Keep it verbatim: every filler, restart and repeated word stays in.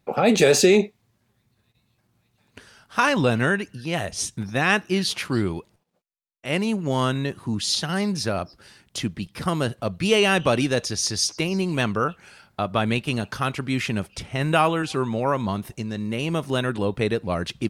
Oh, hi, Jesse. Hi, Leonard. Yes, that is true. Anyone who signs up to become a, a B A I buddy, that's a sustaining member, uh, by making a contribution of ten dollars or more a month in the name of Leonard Lopate at Large,